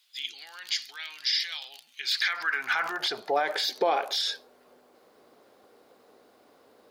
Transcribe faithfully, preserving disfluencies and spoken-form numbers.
The orange-brown shell is covered in hundreds of black spots.